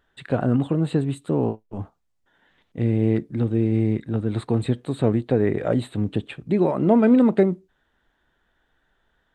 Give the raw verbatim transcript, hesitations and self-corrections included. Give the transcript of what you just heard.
Chica, a lo mejor no sé si has visto eh, lo de lo de los conciertos ahorita de ay, este muchacho. Digo, no, a mí no me caen.